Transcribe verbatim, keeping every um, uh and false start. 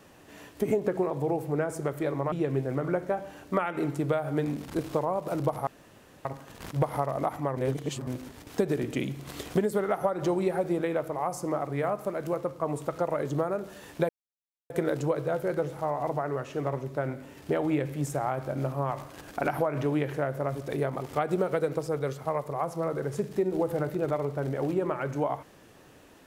في حين تكون الظروف مناسبة في المناطق من المملكة مع الانتباه من اضطراب البحر البحر الأحمر تدريجي. بالنسبة للأحوال الجوية هذه الليلة في العاصمة الرياض فالأجواء تبقى مستقرة إجمالا، لكن الأجواء دافئة، درجة الحرارة أربعة وعشرين درجة مئوية في ساعات النهار. الأحوال الجوية خلال ثلاثة أيام القادمة: غدا تصل درجة الحرارة في العاصمة إلى ستة وثلاثين درجة مئوية مع أجواء